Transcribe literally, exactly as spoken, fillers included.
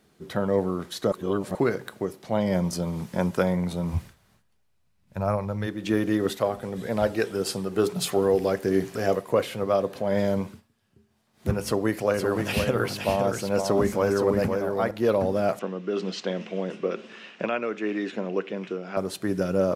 turn over stuff quick with plans and, and things. And and I don't know, maybe J D was talking, to, and I get this in the business world, like they, they have a question about a plan, then it's a week later when they get a response, and it's a week later when they get it. I get all that from a business standpoint, but, and I know J D is going to look into how to speed that up.